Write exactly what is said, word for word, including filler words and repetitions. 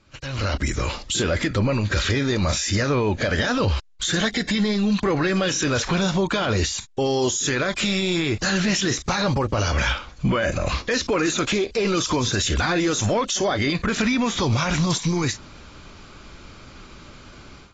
Tan rápido. ¿Será que toman un café demasiado cargado? ¿Será que tienen un problema en las cuerdas vocales? ¿O será que tal vez les pagan por palabra? Bueno, es por eso que en los concesionarios Volkswagen preferimos tomarnos nuestro